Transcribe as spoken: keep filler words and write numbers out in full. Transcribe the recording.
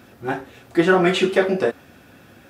né? Porque geralmente o que acontece?